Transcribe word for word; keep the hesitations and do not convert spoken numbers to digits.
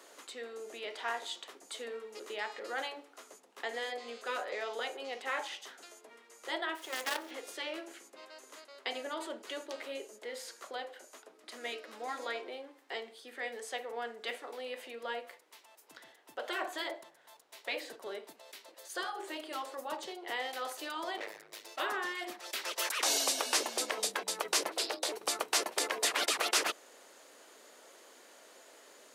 to be attached to the active running. And then you've got your lightning attached. Then after you're done, hit save. And you can also duplicate this clip to make more lightning and keyframe the second one differently if you like. But that's it, basically. So thank you all for watching, and I'll see you all later. Bye!